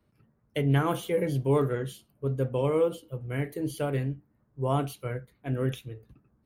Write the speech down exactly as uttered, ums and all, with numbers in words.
It now shares borders with the boroughs of Merton Sutton, Wadsworth and Richmond.